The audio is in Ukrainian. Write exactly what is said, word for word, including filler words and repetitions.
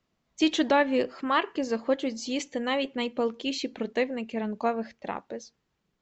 Ці чудові хмарки захочуть з'їсти навіть найпалкіші противники ранкових трапез.